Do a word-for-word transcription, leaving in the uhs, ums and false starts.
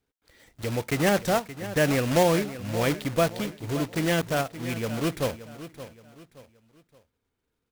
Jomo Kenyatta, Daniel Moi, Mwai Kibaki, Uhuru Kenyatta, William Ruto.